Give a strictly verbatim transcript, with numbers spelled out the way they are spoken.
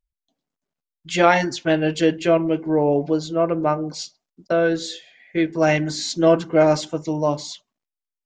Giants manager John McGraw was not amongst those who blamed Snodgrass for the loss.